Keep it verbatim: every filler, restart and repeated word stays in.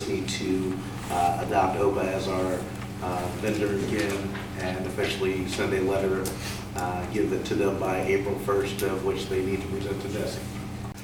need to uh, adopt O B A as our uh, vendor again and officially send a letter, uh, give it to them by April first, of which they need to present to DESE.